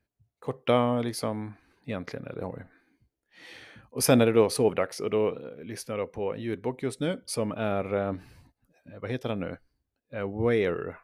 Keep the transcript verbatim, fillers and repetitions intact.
korta liksom egentligen. Eller har vi. Och sen är det då sovdags och då eh, lyssnar jag då på en ljudbok just nu som är, eh, vad heter den nu? Aware.